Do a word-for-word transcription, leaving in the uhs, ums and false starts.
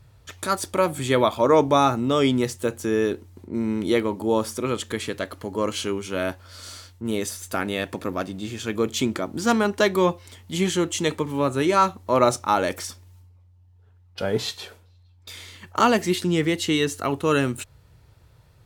Kacpra wzięła choroba, no i niestety mm, jego głos troszeczkę się tak pogorszył, że nie jest w stanie poprowadzić dzisiejszego odcinka. W zamian tego dzisiejszy odcinek poprowadzę ja oraz Alex. Cześć. Alex, jeśli nie wiecie, jest autorem